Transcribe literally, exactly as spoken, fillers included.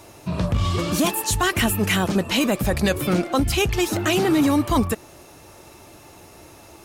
Jetzt Sparkassencard mit Payback verknüpfen und täglich eine Million Punkte